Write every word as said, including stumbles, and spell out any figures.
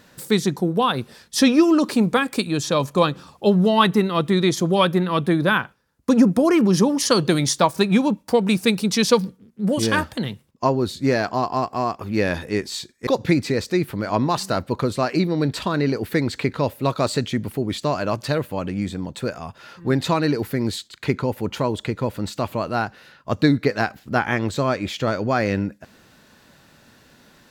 physical way. So you're looking back at yourself going, oh, why didn't I do this or why didn't I do that? But your body was also doing stuff that you were probably thinking to yourself, what's yeah. happening? I was, yeah, I, I, I, yeah, it's it got P T S D from it. I must have, because like even when tiny little things kick off, like I said to you before we started, I'm terrified of using my Twitter. Mm. When tiny little things kick off or trolls kick off and stuff like that, I do get that that anxiety straight away. And